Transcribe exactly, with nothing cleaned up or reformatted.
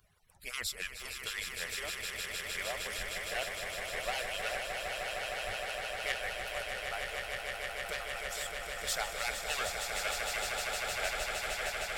que es el punto de inversión que va a posibilitar, que va a ayudar que el veinticuatro de mayo, pero es esa gran obra